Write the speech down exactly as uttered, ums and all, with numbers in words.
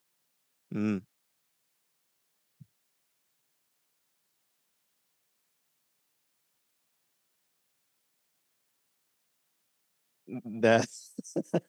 إمم. ده